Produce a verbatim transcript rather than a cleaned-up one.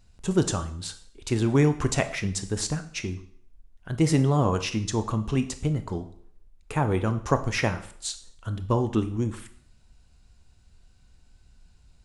At other times, it is a real protection to the statue, and is enlarged into a complete pinnacle, carried on proper shafts and boldly roofed.